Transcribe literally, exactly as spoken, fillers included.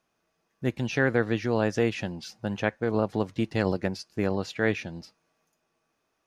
They can share their visualizations, then check their level of detail against the illustrations.